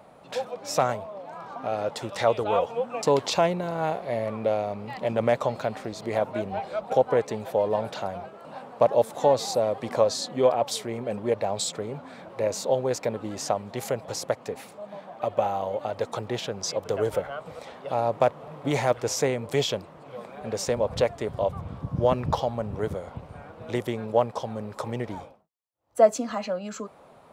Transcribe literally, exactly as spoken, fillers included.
sign uh, to tell the world. So China and, um, and the Mekong countries, we have been cooperating for a long time. But of course, uh, because you're upstream and we're downstream, there's always going to be some different perspective about uh, the conditions of the river. Uh, but we have the same vision and the same objective of one common river, living one common community. 在青海省玉树